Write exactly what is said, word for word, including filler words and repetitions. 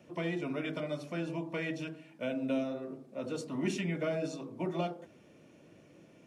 page on Radio Telangana's Facebook page, and uh, just wishing you guys good luck.